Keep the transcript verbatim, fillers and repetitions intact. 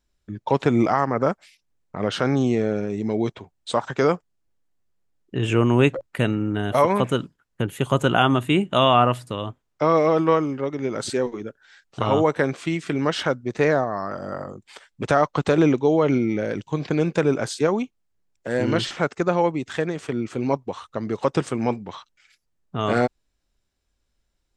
القاتل الأعمى ده علشان ي- يموته، صح كده؟ جون ويك كان في اه قاتل، كان في قاتل أعمى فيه، اه عرفته اه. اه اه اللي هو الراجل الآسيوي ده. اه فهو كان في في المشهد بتاع بتاع القتال اللي جوه ال- الكونتيننتال الآسيوي، آه، امم مشهد كده هو بيتخانق في ال- في المطبخ، كان بيقاتل في المطبخ. اه